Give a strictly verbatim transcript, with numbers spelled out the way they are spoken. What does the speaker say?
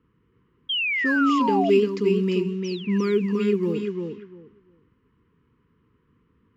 Show me the way to Mergui Road.